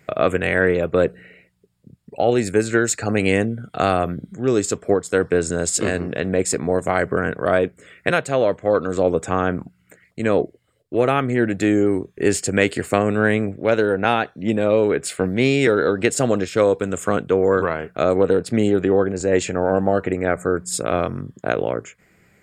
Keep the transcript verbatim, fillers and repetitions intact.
of an area, but all these visitors coming in um, really supports their business mm-hmm. and, and makes it more vibrant, right? And I tell our partners all the time, you know, what I'm here to do is to make your phone ring, whether or not, you know, it's from me or, or get someone to show up in the front door, right. uh, whether it's me or the organization or our marketing efforts um, at large.